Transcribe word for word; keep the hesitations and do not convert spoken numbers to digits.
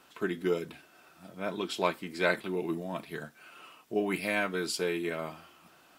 pretty good. Uh, that looks like exactly what we want here. What we have is a uh,